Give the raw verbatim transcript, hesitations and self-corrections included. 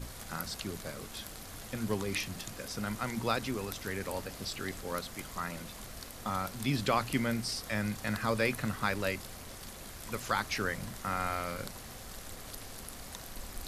ask you about in relation to this. And I'm, I'm glad you illustrated all the history for us behind uh, these documents and, and how they can highlight the fracturing uh,